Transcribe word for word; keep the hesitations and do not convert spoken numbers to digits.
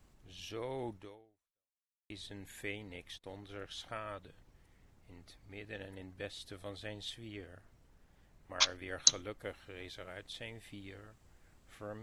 Zo doof is een Phoenix zonder schade, in het midden en in het beste van zijn zwier, maar weer gelukkiger is er uit zijn vier, vermeld